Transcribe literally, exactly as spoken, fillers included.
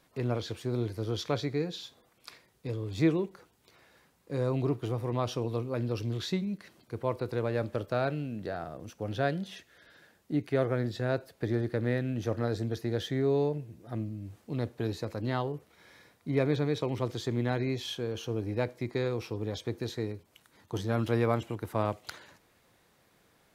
en la recepció de les literatures clàssiques, el G I L C, un grup que es va formar sobre l'any dos mil cinc, que porta treballant, per tant, ja uns quants anys, i que ha organitzat periòdicament jornades d'investigació amb una periodicitat anyal i, a més a més, alguns altres seminaris sobre didàctica o sobre aspectes que considerem rellevants pel que fa